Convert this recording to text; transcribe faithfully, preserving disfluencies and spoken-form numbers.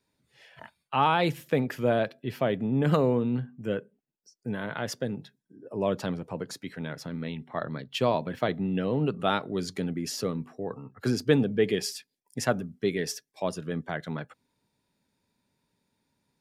I think that if I'd known that, you know, I spend a lot of time as a public speaker now, it's my main part of my job. But if I'd known that that was going to be so important, because it's been the biggest, it's had the biggest positive impact on my